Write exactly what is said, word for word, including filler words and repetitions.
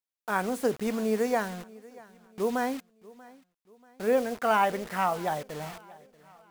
อ่านหนังสือพิมพ์นี้หรือยังรู้ไหมเรื่องนั้นกลายเป็นข่าวใหญ่ไปแล้ว